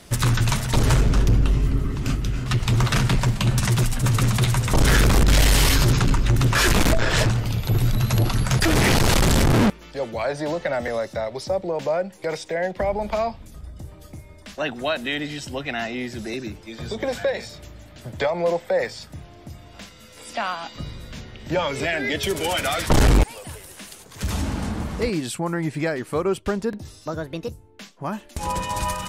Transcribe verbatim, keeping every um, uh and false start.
Yo, why is he looking at me like that? What's up, little bud? Got a staring problem, pal? Like what, dude? He's just looking at you. He's a baby. He's just Look at his face. Dumb little face. Stop. Yo, Zan, get your boy, dog. Hey, just wondering if you got your photos printed? Photos printed? What?